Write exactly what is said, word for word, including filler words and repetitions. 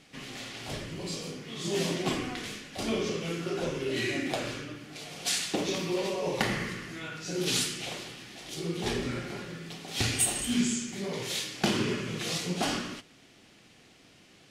Düz,